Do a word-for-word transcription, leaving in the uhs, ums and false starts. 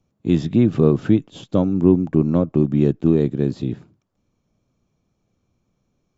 is give a fit storm room to not to be a too aggressive